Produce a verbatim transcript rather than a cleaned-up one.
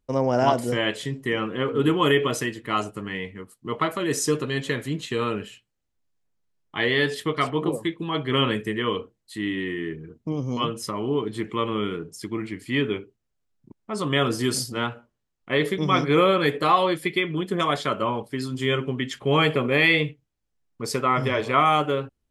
Sua Boto namorada? fé, te entendo. Eu, eu demorei pra sair de casa também. Eu- meu pai faleceu também, eu tinha vinte anos. Aí, é, tipo, acabou que eu Pô. fiquei com uma grana, entendeu? De plano Uhum, de saúde, de plano de seguro de vida. Mais ou menos isso, uhum, né? Aí eu fiquei com uma uhum, grana e tal, e fiquei muito relaxadão. Fiz um dinheiro com Bitcoin também. Comecei a dar uma uhum. viajada.